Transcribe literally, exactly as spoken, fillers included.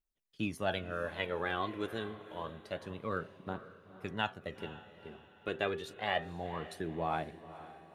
he's letting her hang around with him on Tatooine, or not, 'cause not that they didn't, you know, but that would just add more to why